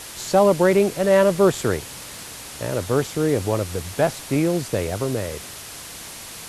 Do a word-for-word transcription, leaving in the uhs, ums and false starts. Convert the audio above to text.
celebrating an anniversary, anniversary of one of the best deals they ever made.